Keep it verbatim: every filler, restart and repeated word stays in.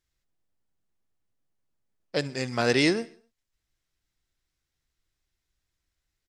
¿En, en Madrid?